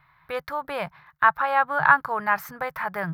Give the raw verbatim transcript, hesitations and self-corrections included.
बेथ' बे आफायाबो आंखौ नारसिनबाय थादों।